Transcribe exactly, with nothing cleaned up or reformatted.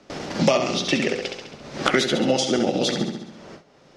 balanced ticket, Christian, Muslim, or Muslim.